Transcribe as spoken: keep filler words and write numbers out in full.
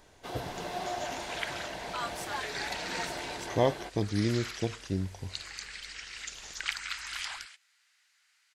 Как подвинуть картинку?